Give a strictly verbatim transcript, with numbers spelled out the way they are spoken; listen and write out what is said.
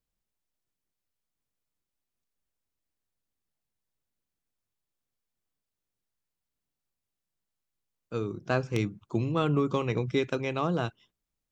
Ừ, tao thì cũng ờ, nuôi con này con kia, tao nghe nói là